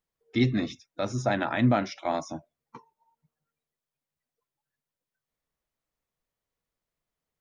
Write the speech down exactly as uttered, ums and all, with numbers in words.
Geht nicht, das ist eine Einbahnstraße.